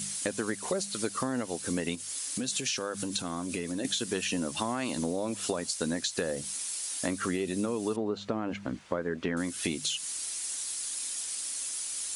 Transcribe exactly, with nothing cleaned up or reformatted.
At the request of the Carnival Committee, Mister Sharp and Tom gave an exhibition of high and long flights the next day, and created no little astonishment by their daring feats.